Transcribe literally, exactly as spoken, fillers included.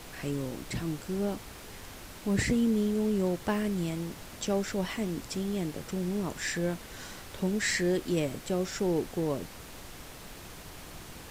还有唱歌。我是一名拥有八年教授汉语经验的中文老师，同时也教授过